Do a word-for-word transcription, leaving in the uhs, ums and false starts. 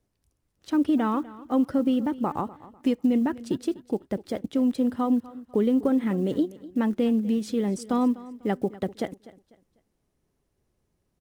Trong khi đó, ông Kirby bác bỏ việc miền Bắc chỉ trích cuộc tập trận chung trên không của Liên quân Hàn Mỹ mang tên Vigilant Storm là cuộc tập trận